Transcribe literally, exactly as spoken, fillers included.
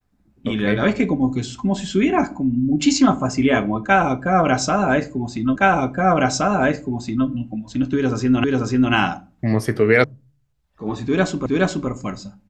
Y Ok. la, la ves que como que como si subieras con muchísima facilidad, como que cada, cada abrazada es como si no, cada, cada abrazada es como si no, no- como si no estuvieras haciendo, no estuvieras haciendo nada. Como si tuvieras... Como si tuvieras super, tuvieras super fuerza.